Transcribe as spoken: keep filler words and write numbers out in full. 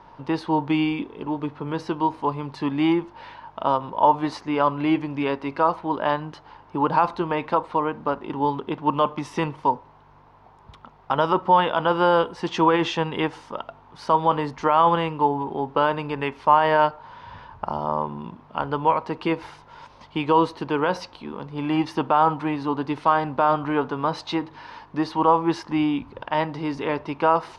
this will be it will be permissible for him to leave. Um, obviously on leaving the i'tikaf will end, he would have to make up for it, but it will it would not be sinful. Another point, another situation, if someone is drowning or, or burning in a fire, um, and the mu'takif, he goes to the rescue and he leaves the boundaries or the defined boundary of the masjid, this would obviously end his i'tikaf.